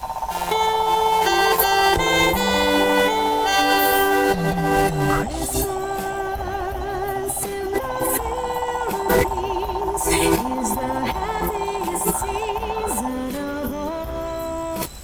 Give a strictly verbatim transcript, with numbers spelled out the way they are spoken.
Is the happiest season of all.